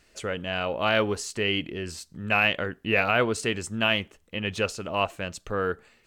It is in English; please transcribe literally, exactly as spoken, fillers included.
right now. Iowa State is nine, or yeah, Iowa State is ninth in adjusted offense per